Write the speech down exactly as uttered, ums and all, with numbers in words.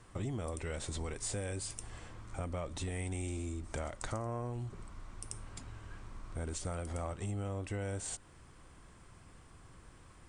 Our email address is what it says. How about Janie dot com? That is not a valid email address.